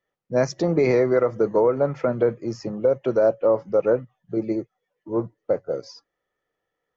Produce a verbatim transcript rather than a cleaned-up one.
Nesting behavior of the golden-fronted is similar to that of the red-bellied woodpeckers.